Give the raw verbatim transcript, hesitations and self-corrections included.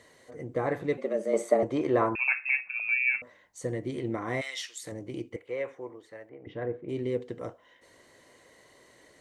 أنت عارف اللي هي بتبقى زي الصناديق اللي عند صناديق المعاش وصناديق التكافل وصناديق مش عارف إيه، اللي هي بتبقى